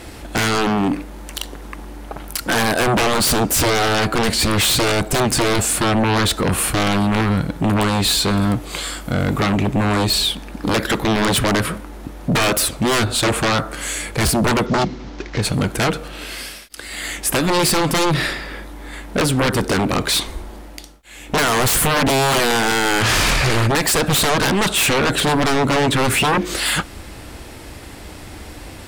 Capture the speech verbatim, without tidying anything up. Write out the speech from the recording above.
um, uh, unbalanced uh, connectors uh, tend to have uh, more risk of uh, you know, noise, uh, uh, ground loop noise, electrical noise, whatever. But yeah, so far it hasn't bothered me. I guess I lucked out. It's definitely something that's worth the ten bucks. Now, as for the uh, next episode, I'm not sure actually what I'm going to review.